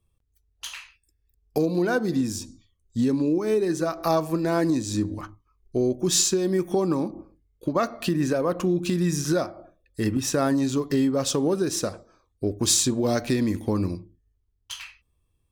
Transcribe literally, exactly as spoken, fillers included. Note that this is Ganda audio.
Omulabirizi ye muweereza avunaanyizibwa okussa emikono ku bakkiriza abatuukirizza ebisaanyizo ebibasobozesa okussibwako emikono.